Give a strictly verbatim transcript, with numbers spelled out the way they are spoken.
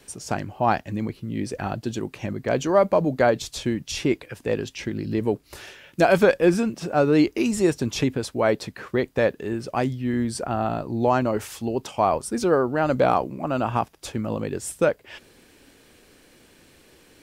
it's the same height, and then we can use our digital camber gauge or our bubble gauge to check if that is truly level. Now, if it isn't, uh, the easiest and cheapest way to correct that is I use uh, lino floor tiles. These are around about one and a half to two millimeters thick.